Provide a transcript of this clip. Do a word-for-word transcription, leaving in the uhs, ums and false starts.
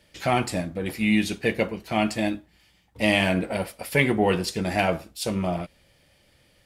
content. But if you use a pickup with content and a, a fingerboard that's going to have some uh,